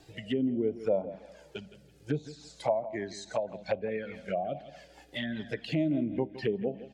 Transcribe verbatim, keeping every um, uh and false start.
begin with uh, the, this talk is called the Paideia of God, and at the Canon book table,